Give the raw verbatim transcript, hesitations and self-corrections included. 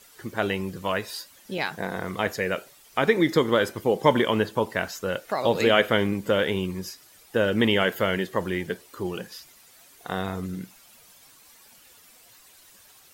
compelling device. Yeah. Um, I'd say that. I think we've talked about this before, probably on this podcast, that probably. Of the iPhone thirteens, the mini iPhone is probably the coolest. Um,